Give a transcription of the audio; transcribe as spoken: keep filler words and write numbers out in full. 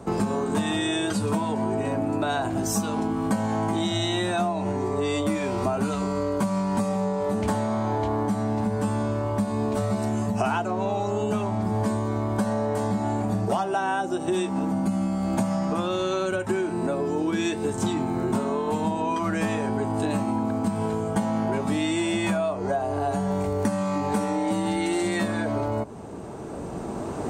All is all in my soul. Yeah, only you, my love. I don't know what lies ahead, but I do know with you, Lord, everything will be alright. Yeah.